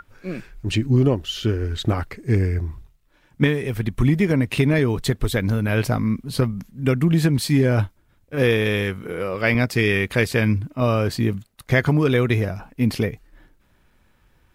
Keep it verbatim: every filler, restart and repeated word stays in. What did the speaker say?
mm. man sige, udenomssnak. Øh. Men fordi politikerne kender jo tæt på sandheden alle sammen, så når du ligesom siger, øh, ringer til Christian og siger, kan jeg komme ud og lave det her indslag?